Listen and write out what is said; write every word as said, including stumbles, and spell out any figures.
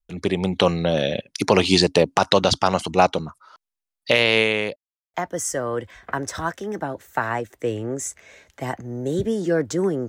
μην τον ε, υπολογίζετε πατώντας πάνω στον Πλάτωνα. Ε, Episode, I'm talking about five things that maybe you're doing